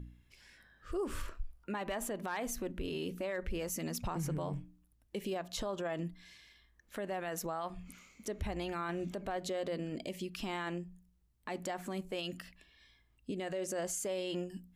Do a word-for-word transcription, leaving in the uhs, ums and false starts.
Whew. My best advice would be therapy as soon as possible. Mm-hmm. If you have children, for them as well, depending on the budget and if you can. I definitely think, you know, there's a saying,